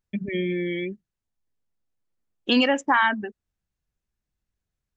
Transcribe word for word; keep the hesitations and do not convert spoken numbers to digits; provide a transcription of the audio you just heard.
Uhum. Engraçado.